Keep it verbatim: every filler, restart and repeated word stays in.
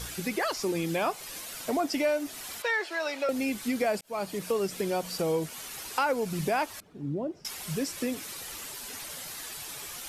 with the gasoline now. And once again, there's really no need for you guys to watch me fill this thing up, so I will be back once this thing